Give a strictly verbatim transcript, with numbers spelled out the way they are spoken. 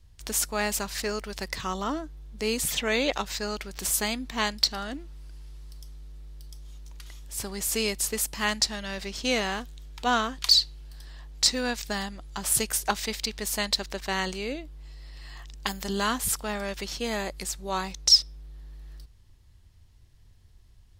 the squares are filled with a color. These three are filled with the same Pantone. So we see it's this Pantone over here, but two of them are six are fifty percent of the value, and the last square over here is white.